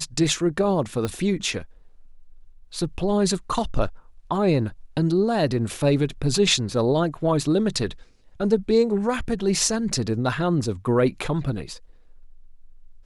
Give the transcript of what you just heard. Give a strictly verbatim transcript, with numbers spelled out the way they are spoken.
disregard for the future. Supplies of copper, iron, and lead in favoured positions are likewise limited, and are being rapidly centred in the hands of great companies.